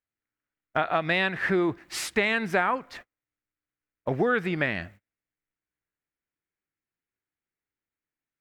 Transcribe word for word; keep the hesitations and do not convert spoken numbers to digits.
a, a man who stands out, a worthy man.